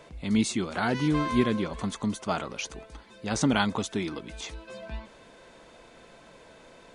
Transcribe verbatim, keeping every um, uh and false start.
emisiju o radiju i radiofonskom stvaralaštvu. Ja sam Ranko Stojilović.